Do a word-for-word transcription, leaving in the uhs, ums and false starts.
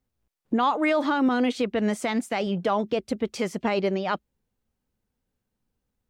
Not real home ownership in the sense that you don't get to participate in the up